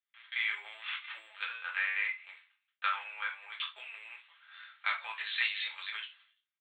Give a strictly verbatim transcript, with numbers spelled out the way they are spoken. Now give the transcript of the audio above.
peru, fuga, né? Então é muito comum acontecer isso, inclusive